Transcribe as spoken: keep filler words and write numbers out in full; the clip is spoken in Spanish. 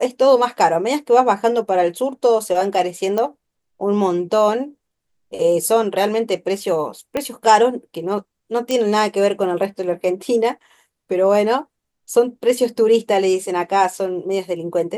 es todo más caro. A medida que vas bajando para el sur, todo se va encareciendo un montón. Eh, son realmente precios, precios caros que no, no tienen nada que ver con el resto de la Argentina, pero bueno, son precios turistas, le dicen acá, son medios delincuentes.